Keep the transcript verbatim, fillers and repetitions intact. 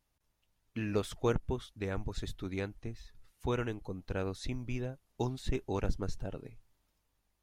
Los cuerpos de ambos estudiantes fueron encontrados sin vida once horas más tarde.